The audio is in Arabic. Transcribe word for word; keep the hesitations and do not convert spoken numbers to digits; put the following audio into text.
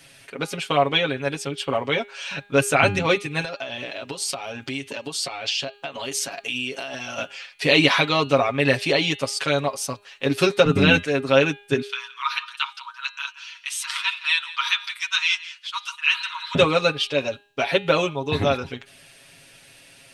بس مش في العربيه لان انا لسه ما جبتش في العربيه. بس عندي امم. هوايه ان انا آه، ابص على البيت، ابص على الشقه ناقصها ايه، آه، في اي حاجه اقدر اعملها، في اي تاسكيه ناقصه، الفلتر امم. اتغيرت اتغيرت الف- المراحل بتاعته ولا لا، السخان ماله. بحب كده ايه، شنطه العده موجوده ويلا نشتغل. بحب قوي الموضوع ده على فكره.